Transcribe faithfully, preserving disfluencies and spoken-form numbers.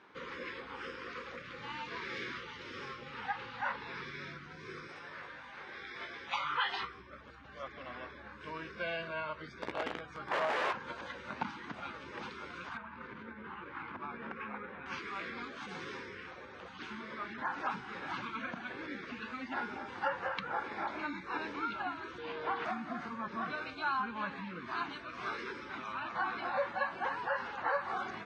Tujte, ne, abyste tady něco dělali.